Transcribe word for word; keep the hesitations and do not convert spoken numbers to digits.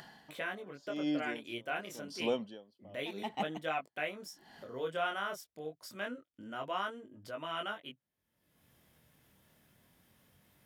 मुख्यानि वृत्तपत्राणि एतानि सन्ति डैली पञ्जाब् टैम्स्, रोजाना स्पोक्स्मैन्, नवान् ज़माना